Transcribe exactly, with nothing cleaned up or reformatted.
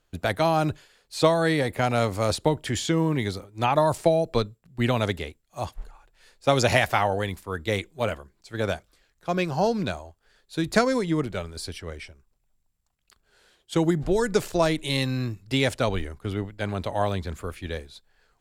He's back on. Sorry, I kind of uh, spoke too soon. He goes, not our fault, but we don't have a gate. Oh, God. So that was a half hour waiting for a gate. Whatever. So forget that. Coming home now. So tell me what you would have done in this situation. So we board the flight in D F W because we then went to Arlington for a few days.